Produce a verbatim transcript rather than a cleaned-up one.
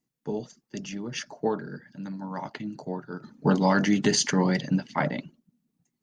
Both the Jewish quarter and the Moroccan quarter were largely destroyed in the fighting.